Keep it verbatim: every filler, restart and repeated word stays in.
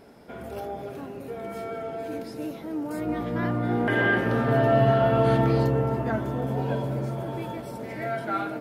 You see him wearing a hat?